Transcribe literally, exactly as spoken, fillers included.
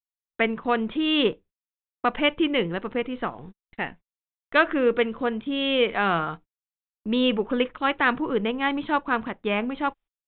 เป็นคนที่ประเภทที่หนึ่งและประเภทที่สองค่ะก็คือเป็นคนที่เอ่อมีบุคลิกคล้อยตามผู้อื่นได้ง่ายไม่ชอบความขัดแย้งไม่ชอบ